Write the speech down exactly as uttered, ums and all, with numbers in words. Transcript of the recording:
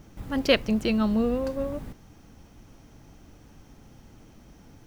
มันเจ็บจริงๆอ่ะมือ